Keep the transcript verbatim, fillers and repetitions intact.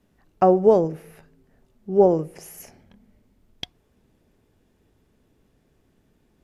A wolf, wolves.